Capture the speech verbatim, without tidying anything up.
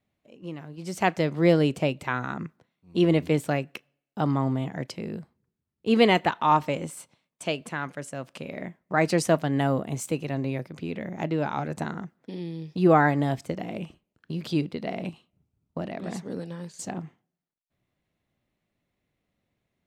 you know, you just have to really take time, mm-hmm. even if it's like a moment or two. Even at the office, take time for self-care. Write yourself a note and stick it under your computer. I do it all the time. Mm. You are enough today. You cute today. Whatever. That's really nice. So.